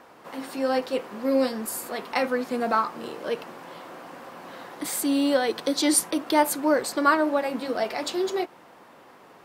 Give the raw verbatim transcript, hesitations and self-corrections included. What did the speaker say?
I feel like it ruins like everything about me. Like, see, like it just it gets worse no matter what I do. Like I change my